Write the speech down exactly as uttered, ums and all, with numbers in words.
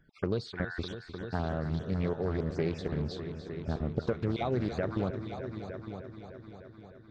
for listeners um, in your organizations. Uh, but the, the reality is everyone